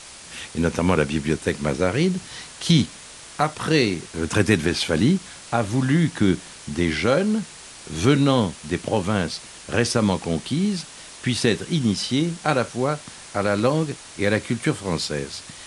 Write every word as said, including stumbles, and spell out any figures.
et notamment la bibliothèque Mazaride, qui, après le traité de Westphalie, a voulu que des jeunes venant des provinces récemment conquises puissent être initiés à la fois à la langue et à la culture française.